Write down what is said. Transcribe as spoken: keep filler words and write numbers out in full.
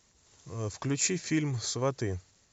включи фильм сваты